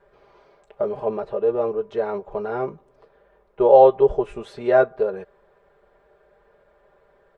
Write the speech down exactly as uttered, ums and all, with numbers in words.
و میخوام مطالبم رو جمع کنم، دعا دو خصوصیت داره.